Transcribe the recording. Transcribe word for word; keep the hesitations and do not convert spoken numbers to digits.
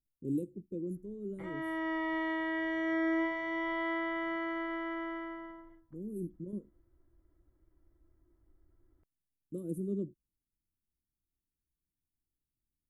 El eco pegó en todos lados. No, y no. No, eso no lo...